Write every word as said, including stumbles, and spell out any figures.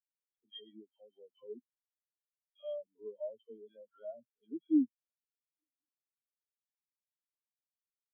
Canadian Caldwell Pope, um, who are also in that draft. And this is